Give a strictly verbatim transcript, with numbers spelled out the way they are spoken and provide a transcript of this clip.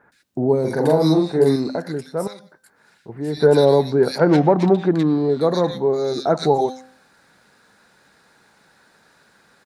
وكمان ممكن اكل السمك. وفي إيه تاني يا ربي حلو برضو، ممكن يجرب آه، الاكوا.